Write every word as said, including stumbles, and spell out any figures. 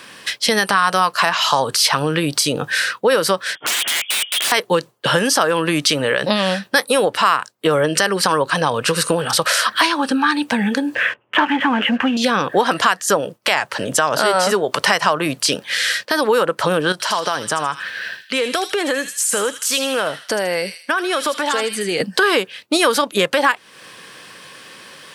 现在大家都要开好强滤镜啊！我有时候开我很少用滤镜的人，嗯，那因为我怕有人在路上如果看到我，就会跟我讲说：“哎呀，我的妈，你本人跟照片上完全不一样。”我很怕这种 gap， 你知道吗？所以其实我不太套滤镜，嗯、但是我有的朋友就是套到，你知道吗？脸都变成蛇精了，对。然后你有时候被他锥子脸，对你有时候也被他。